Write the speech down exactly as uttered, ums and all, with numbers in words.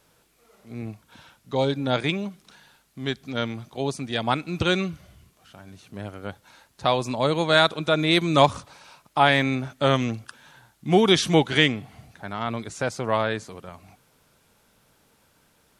Ein goldener Ring mit einem großen Diamanten drin, wahrscheinlich mehrere tausend Euro wert. Und daneben noch ein ähm, Modeschmuckring, keine Ahnung, Accessorize oder